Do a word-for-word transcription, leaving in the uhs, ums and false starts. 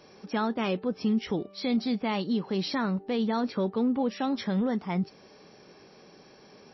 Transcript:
交代不清楚，甚至在议会上被要求公布双城论坛